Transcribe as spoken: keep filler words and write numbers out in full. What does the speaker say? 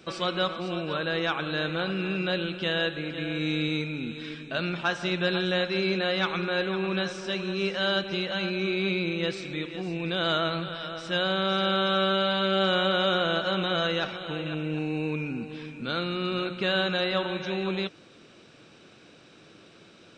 صدقوا وليعلمن الكاذبين أم حسب الذين يعملون السيئات أن يسبقونا ساء ما يحكمون من كان يرجو